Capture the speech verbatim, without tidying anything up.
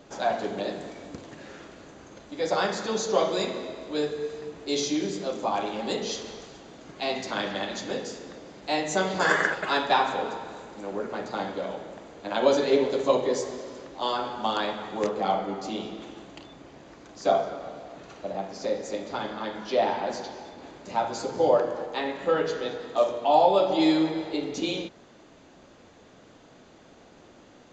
I have to admit. Because I'm still struggling with issues of body image and time management. And sometimes I'm baffled. You know, where did my time go? And I wasn't able to focus on my workout routine. So, but I have to say at the same time, I'm jazzed to have the support and encouragement of all of you in Team